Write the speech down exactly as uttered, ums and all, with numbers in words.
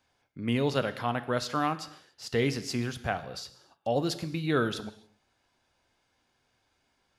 Meals at iconic restaurants, stays at Caesar's Palace. All this can be yours